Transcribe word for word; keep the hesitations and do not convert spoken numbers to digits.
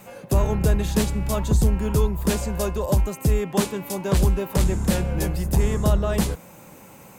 Warum deine schlechten Punches ungelogen fressen? Weil du auch das Teebeuteln von der Runde von dem Pen nimmst. Die Themen allein